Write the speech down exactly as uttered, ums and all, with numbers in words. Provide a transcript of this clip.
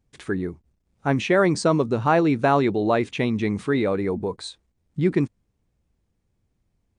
For you. I'm sharing some of the highly valuable life-changing free audiobooks. You can